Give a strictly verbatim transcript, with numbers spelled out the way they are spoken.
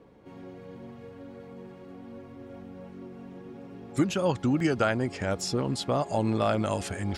Wünsche auch du dir deine Kerze und zwar online auf eng